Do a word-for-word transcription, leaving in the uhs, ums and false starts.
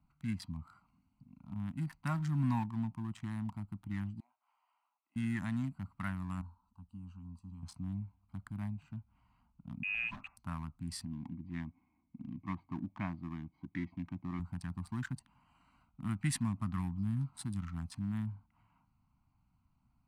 письмах. Их также много мы получаем, как и прежде. И они, как правило, такие же интересные, как и раньше. Стало писем, где просто указывается песня, которую хотят услышать. Письма подробные, содержательные.